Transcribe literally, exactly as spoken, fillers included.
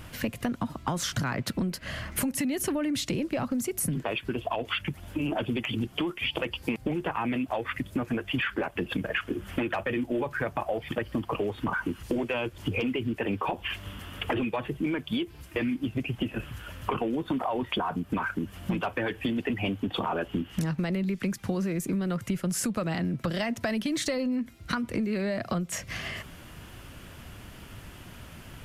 Effekt dann auch ausstrahlt und funktioniert sowohl im Stehen wie auch im Sitzen. Zum Beispiel das Aufstützen, also wirklich mit durchgestreckten Unterarmen aufstützen auf einer Tischplatte zum Beispiel und dabei den Oberkörper aufrecht und groß machen oder die Hände hinter den Kopf. Also um was es immer geht, ähm, ist wirklich dieses groß und ausladend machen und dabei halt viel mit den Händen zu arbeiten. Ja, meine Lieblingspose ist immer noch die von Superman. Breitbeinig hinstellen, Hand in die Höhe und